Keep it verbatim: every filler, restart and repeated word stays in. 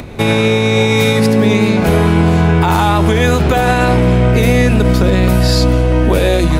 me, I will bow in the place where you